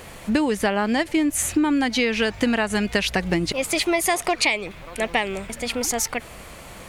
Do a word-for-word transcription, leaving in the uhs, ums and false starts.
były zalane, więc mam nadzieję, że tym razem też tak będzie. Jesteśmy zaskoczeni, na pewno. Jesteśmy zaskoczeni.